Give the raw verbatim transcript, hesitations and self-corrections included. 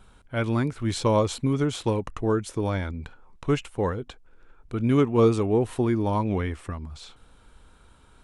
At length we saw a smoother slope towards the land, pushed for it, but knew it was a woefully long way from us.